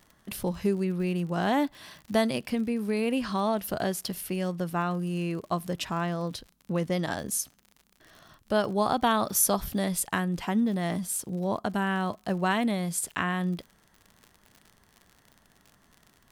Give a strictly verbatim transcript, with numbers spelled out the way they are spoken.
for who we really were, then it can be really hard for us to feel the value of the child within us. But what about softness and tenderness? What about awareness and